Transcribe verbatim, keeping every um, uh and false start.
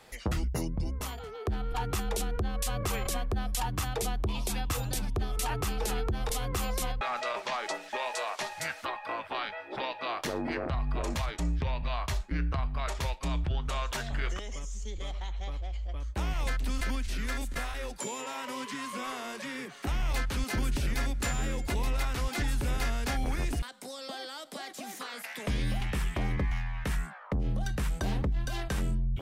Altos motivos pra eu colar no desande. Altos motivos pra eu colar no desande. A polola pra te faz tu.